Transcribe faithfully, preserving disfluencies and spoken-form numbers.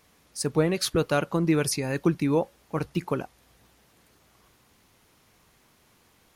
Se pueden explotar con diversidad de cultivo hortícola.